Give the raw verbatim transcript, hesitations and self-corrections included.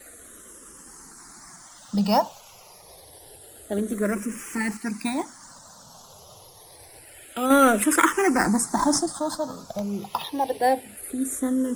بجد؟ طب انتي جربتي الصوصات التركية؟ اه صوص احمر بقى، بس بحس الصوص ال- الاحمر ده فيه سن